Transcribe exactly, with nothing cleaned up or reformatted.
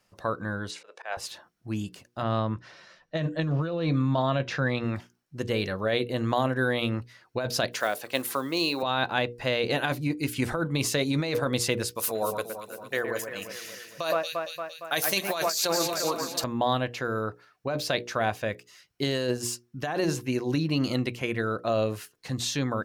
partners for the past week, um, and, and really monitoring the data, right? And monitoring website traffic. And for me, why I pay, and I've, you, if you've heard me say, you may have heard me say this before, but bear with me. But I think why it's so important to monitor website traffic is that is the leading indicator of consumer